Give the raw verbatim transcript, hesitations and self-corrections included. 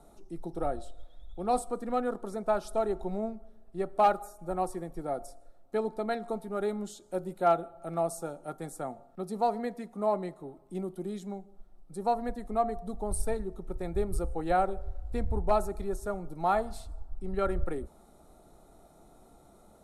e culturais. O nosso património representa a história comum e a parte da nossa identidade, pelo que também lhe continuaremos a dedicar a nossa atenção. No desenvolvimento económico e no turismo, o desenvolvimento económico do Concelho que pretendemos apoiar tem por base a criação de mais e melhor emprego.